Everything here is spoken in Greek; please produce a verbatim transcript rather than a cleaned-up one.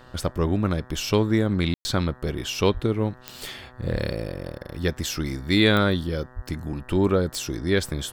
Στα προηγούμενα επεισόδια μιλήσαμε περισσότερο ε, για τη Σουηδία, για την κουλτούρα της Σουηδίας, την ιστορία